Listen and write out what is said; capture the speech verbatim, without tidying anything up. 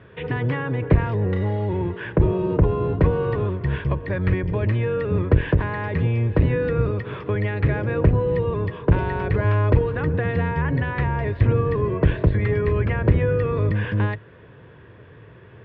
Nanyame kawo, bo bo bo. Open me body, I dream feel. Onyaka me wo, abrabo. Sometimes I know I slow. Sweet onyame yo.